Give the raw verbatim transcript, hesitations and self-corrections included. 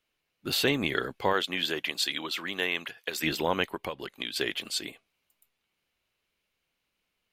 The same year, Pars News Agency was renamed as the Islamic Republic News Agency.